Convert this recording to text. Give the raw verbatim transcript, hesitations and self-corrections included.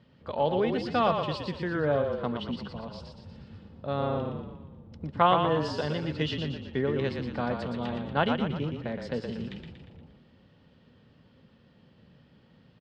all the way to Scop just to figure out how much these cost. Um, the problem is, I think Mutation barely has any guides online. Not even GameFAQs has any.